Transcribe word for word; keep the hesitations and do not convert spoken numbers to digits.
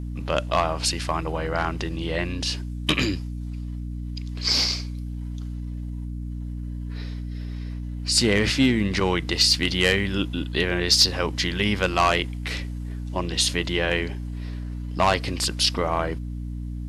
but I obviously find a way around in the end. So yeah, if you enjoyed this video, if this helped you, leave a like on this video, like and subscribe.